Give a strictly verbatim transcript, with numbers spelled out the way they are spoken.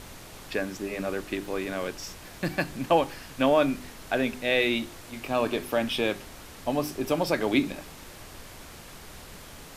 Gen Z and other people, you know, it's no one, no one. I think a you kind of look at friendship, almost it's almost like a weakness.